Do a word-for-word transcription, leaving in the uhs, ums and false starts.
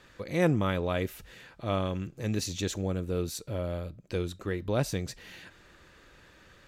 and my life. Um, and this is just one of those uh, those great blessings.